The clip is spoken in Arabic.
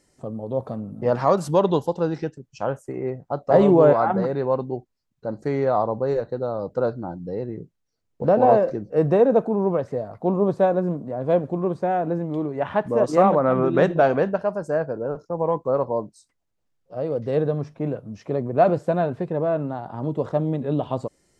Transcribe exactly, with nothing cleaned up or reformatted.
فالموضوع كان. هي الحوادث برضو الفترة دي كترت، مش عارف في ايه، حتى ايوه برضو يا على عم. الدائري برضو كان في عربية كده طلعت مع الدائري لا وحوارات لا، كده. الدايره ده كل ربع ساعه، كل ربع ساعه لازم يعني فاهم، كل ربع ساعه لازم يقولوا يا حادثه بقى يا اما صعب، الحمد انا لله بقيت الدنيا. بقيت بخاف اسافر، بقيت بخاف اروح القاهرة خالص. ايوه الدايره ده مشكله، مشكله كبيره. لا بس انا الفكره بقى ان هموت واخمن ايه اللي حصل.